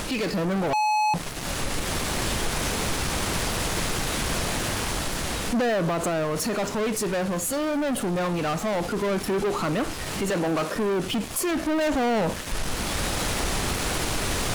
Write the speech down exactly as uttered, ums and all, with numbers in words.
뛰게 되는 거 같아요. 네, 맞아요. 제가 저희 집에서 쓰는 조명이라서 그걸 들고 가면 이제 뭔가 그 빛을 통해서